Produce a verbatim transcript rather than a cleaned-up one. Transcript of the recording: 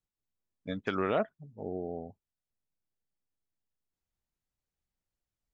¿En celular? O...